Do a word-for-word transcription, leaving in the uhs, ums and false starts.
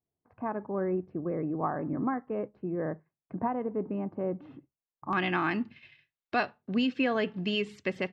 category, to where you are in your market, to your competitive advantage, on and on. But we feel like these specific